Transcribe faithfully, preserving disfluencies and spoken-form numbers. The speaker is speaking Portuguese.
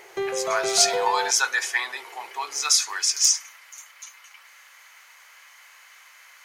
Mas os senhores a defendem com todas as forças.